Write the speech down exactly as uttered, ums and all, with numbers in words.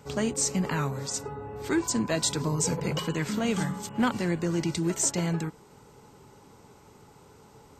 plates in hours. Fruits and vegetables are picked for their flavor, not their ability to withstand the